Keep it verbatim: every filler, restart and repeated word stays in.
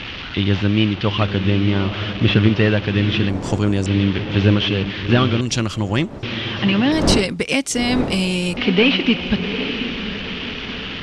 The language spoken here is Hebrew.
יזמים מתוך האקדמיה משלבים את הידע האקדמי שלהם, חוברים ליזמים, וזה מה ש... זה המנגנון שאנחנו רואים. אני אומרת שבעצם כדי שתתפתח